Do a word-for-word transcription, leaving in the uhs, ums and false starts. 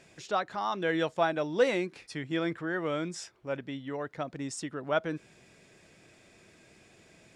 dot com. There you'll find a link to Healing Career Wounds. Let it be your company's secret weapon.